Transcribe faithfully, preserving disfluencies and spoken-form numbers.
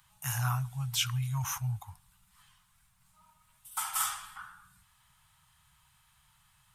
A água desliga o fogo.